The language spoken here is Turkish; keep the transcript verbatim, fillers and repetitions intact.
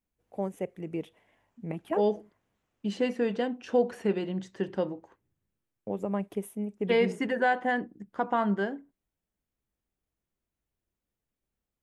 konseptli bir mekan. Of, bir şey söyleyeceğim. Çok severim çıtır tavuk. O zaman kesinlikle bir gün K F C de zaten kapandı.